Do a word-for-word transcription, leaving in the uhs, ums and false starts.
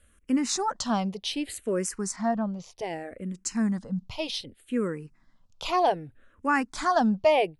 In a short time the chief's voice was heard on the stair in a tone of impatient fury. "Callum! Why, Callum Beg,